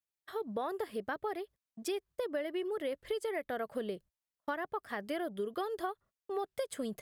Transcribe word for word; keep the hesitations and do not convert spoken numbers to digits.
ବନ୍ଦ ହେବା ପରେ ଯେତେବେଳେ ବି ମୁଁ ରେଫ୍ରିଜରେଟର ଖୋଲେ, ଖରାପ ଖାଦ୍ୟର ଦୁର୍ଗନ୍ଧ ମୋତେ ଛୁଇଁଥାଏ।